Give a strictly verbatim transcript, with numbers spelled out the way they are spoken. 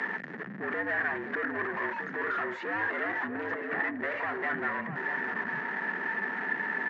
Gure beharra iturburuko ur jauzia ere amildegiaren beheko aldean dago.